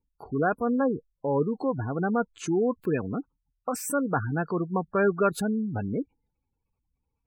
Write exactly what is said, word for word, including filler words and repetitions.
खुलापनलाई अरूको भावनामा चोट पुर्याउन असल बहानाको रूपमा प्रयोग गर्छन् भन्ने?